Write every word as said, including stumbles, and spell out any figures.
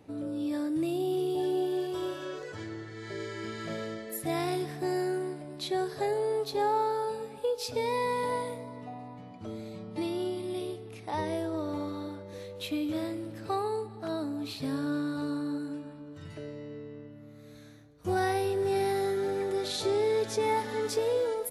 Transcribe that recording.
有你在很久很久以前，你离开我，却远空翱翔。外面的世界很精彩。